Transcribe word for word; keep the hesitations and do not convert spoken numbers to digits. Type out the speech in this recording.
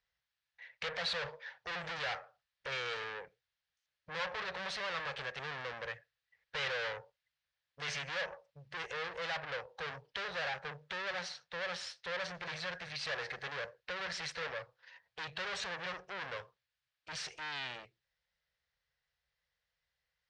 ¿Qué pasó? Un día, eh, no me acuerdo cómo se llama la máquina, tiene un nombre, pero decidió, de- él, él habló con toda la- con todas las, todas las, todas las inteligencias artificiales que tenía, todo el sistema, y todos se volvieron uno. Y, se- y